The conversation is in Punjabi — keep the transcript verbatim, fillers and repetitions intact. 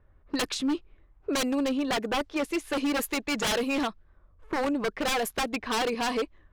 ਲਕਸ਼ਮੀ, ਮੈਨੂੰ ਨਹੀਂ ਲੱਗਦਾ ਕਿ ਅਸੀਂ ਸਹੀ ਰਸਤੇ 'ਤੇ ਜਾ ਰਹੇ ਹਾਂ। ਫੋਨ ਵੱਖਰਾ ਰਸਤਾ ਦਿਖਾ ਰਿਹਾ ਹੈ